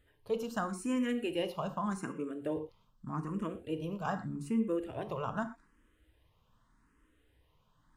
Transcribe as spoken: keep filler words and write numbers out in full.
佢接受 C N N 記者採訪嘅時候被問到馬總統，你點解唔宣佈台灣獨立呢？